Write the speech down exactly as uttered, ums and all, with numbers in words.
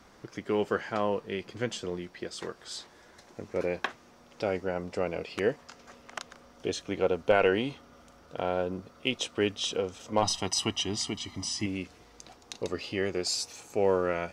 quickly go over how a conventional U P S works. I've got a diagram drawn out here. Basically got a battery, uh, an H bridge of MOSFET switches, which you can see over here. There's four uh,